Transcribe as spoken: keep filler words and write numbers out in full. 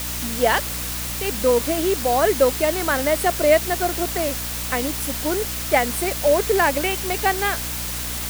यात ते दोघेही बॉल डोक्याने मारण्याचा प्रयत्न करत होते आणि चुकून त्यांचे ओठ लागले एकमेकांना.